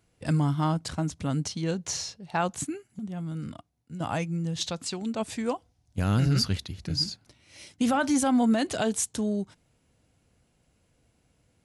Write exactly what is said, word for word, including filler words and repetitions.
M R H transplantiert Herzen. Die haben eine eigene Station dafür. Ja, das mhm. ist richtig. Das mhm. Wie war dieser Moment, als du